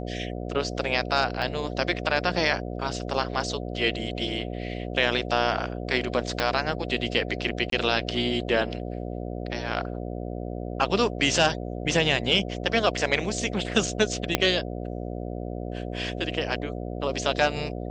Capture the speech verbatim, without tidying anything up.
Terus ternyata anu tapi ternyata kayak pas setelah masuk jadi di realita kehidupan sekarang, aku jadi kayak pikir-pikir lagi, dan kayak aku tuh bisa bisa nyanyi tapi nggak bisa main musik. Jadi kayak jadi kayak aduh, kalau misalkan